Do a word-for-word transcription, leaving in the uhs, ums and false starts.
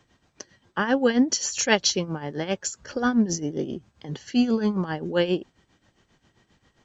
I went stretching my legs clumsily and feeling my way.